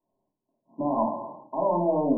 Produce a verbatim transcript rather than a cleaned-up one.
Now, I don't know